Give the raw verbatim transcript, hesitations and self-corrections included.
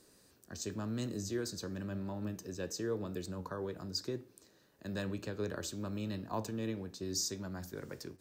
Our sigma min is zero since our minimum moment is at zero when there's no car weight on the skid. And then we calculate our sigma mean and alternating, which is sigma max divided by two.